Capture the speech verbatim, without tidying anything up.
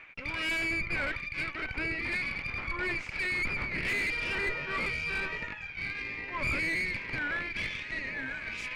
Drain activity increasing aging process. Right here.